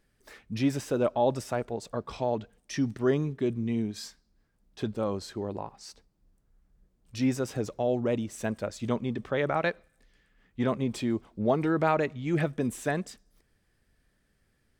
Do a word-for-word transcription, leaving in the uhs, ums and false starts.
Jesus said that all disciples are called to bring good news to those who are lost. Jesus has already sent us. You don't need to pray about it. You don't need to wonder about it. You have been sent.